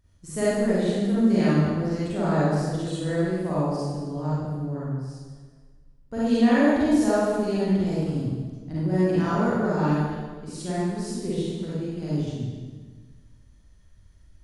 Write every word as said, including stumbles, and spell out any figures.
Separation from them was a trial such as rarely falls to the lot of mortals. But he nerved himself for the undertaking, and when the hour arrived, his strength was sufficient for the occasion.